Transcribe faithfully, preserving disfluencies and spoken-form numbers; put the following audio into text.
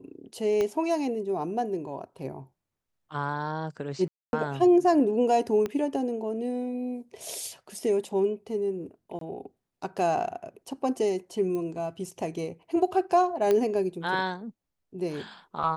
제 성향에는 좀 안 맞는 것 같아요. 아, 네, 누군가- 그러시구나. 항상 누군가의 도움이 필요하다는 거는 글쎄요, 저한테는 어 아까 첫 번째 질문과 비슷하게 행복할까라는 생각이 좀 들어요. 아, 네.